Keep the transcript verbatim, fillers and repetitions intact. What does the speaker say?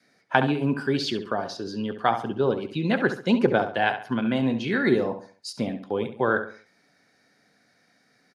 How do you increase your prices and your profitability? If you never think about that from a managerial standpoint, or